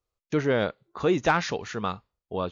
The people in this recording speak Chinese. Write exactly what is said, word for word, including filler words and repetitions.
就是可以加手势吗？我